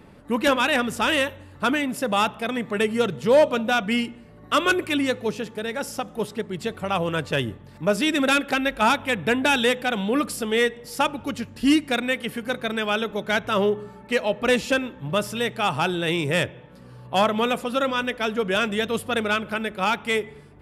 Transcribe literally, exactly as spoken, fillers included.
क्योंकि हमारे हमसाए हैं, हमें इनसे बात करनी पड़ेगी। और जो बंदा भी अमन के लिए कोशिश करेगा, सबको उसके पीछे खड़ा होना चाहिए। मजीद इमरान खान ने कहा कि डंडा लेकर मुल्क समेत सब कुछ ठीक करने की फिक्र करने वालों को कहता हूं कि ऑपरेशन मसले का हल नहीं है। और मौलाना फजल रहमान ने कल जो बयान दिया तो उस पर इमरान खान ने कहा कि